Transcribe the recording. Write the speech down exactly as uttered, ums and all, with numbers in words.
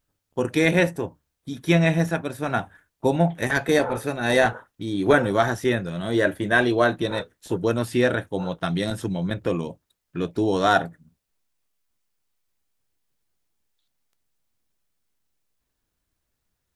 ¿Por qué es esto? ¿Y quién es esa persona? ¿Cómo es aquella persona de allá? Y bueno, y vas haciendo, ¿no? Y al final igual tiene sus buenos cierres, como también en su momento lo, lo tuvo Dark.